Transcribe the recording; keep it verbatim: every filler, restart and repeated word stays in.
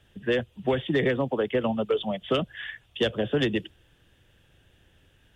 dire voici les raisons pour lesquelles on a besoin de ça. Puis après ça, les députés